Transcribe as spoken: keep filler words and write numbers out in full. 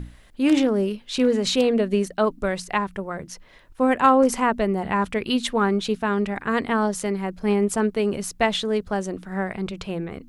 Usually, she was ashamed of these outbursts afterwards, for it always happened that after each one she found her Aunt Allison had planned something especially pleasant for her entertainment.